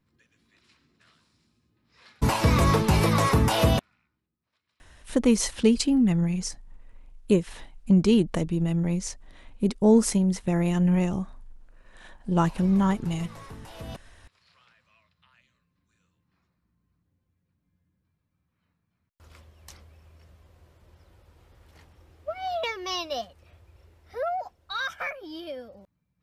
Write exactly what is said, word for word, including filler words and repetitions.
For these fleeting memories, if indeed they be memories, it all seems very unreal, like a nightmare. Wait a minute! Who are you?